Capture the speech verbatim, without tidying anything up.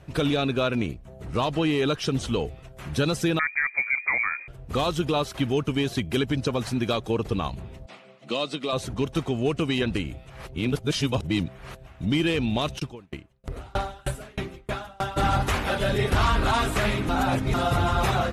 కళ్యాణ్ గారిని రాబోయే ఎలక్షన్స్ లో జనసేన గాజు గ్లాస్ కి ఓటు వేసి గెలిపించవలసిందిగా కోరుతున్నాం. గాజు గ్లాస్ గుర్తుకు ఓటు వేయండి. శివ భీమ్ మీరే మార్చుకోండి.